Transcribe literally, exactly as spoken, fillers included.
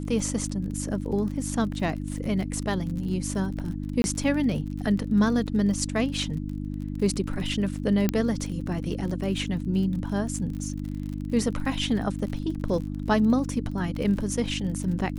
the assistance of all his subjects in expelling the usurper, whose tyranny and maladministration, whose depression of the nobility by the elevation of mean persons, whose oppression of the people by multiplied impositions and vexations,